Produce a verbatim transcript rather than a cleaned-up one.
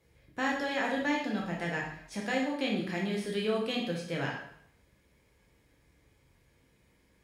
パートやアルバイトの方が社会保険に加入する要件としては、